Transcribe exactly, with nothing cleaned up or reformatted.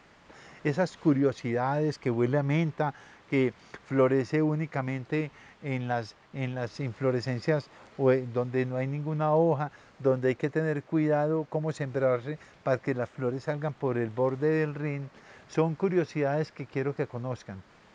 Esas curiosidades, que huele a menta, que florece únicamente en las, en las inflorescencias o donde no hay ninguna hoja, donde hay que tener cuidado cómo sembrarse para que las flores salgan por el borde del rin. Son curiosidades que quiero que conozcan.